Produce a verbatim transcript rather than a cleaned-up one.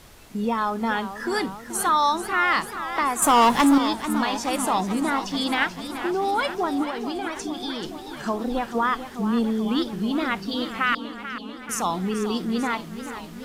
ยาวนานขึ้นสองค่ะแต่สองอันนี้ไม่ใช่สองวินาทีนะน้อยกว่าหน่วยวินาทีอีกเขาเรียกว่ามิลลิวินาทีค่ะสองมิลลิวินาที